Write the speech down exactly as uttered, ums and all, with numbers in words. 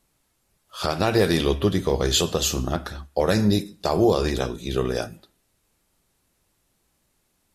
Janariari loturiko gaixotasunak oraindik tabua dira kirolean.